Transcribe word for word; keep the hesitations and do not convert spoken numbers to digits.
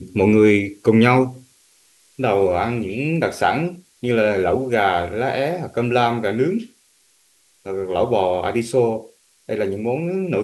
Mọi người cùng nhau bắt đầu ăn những đặc sản như là lẩu gà lá é hoặc cơm lam gà nướng, hoặc là lẩu bò atiso. Đây là những món nổi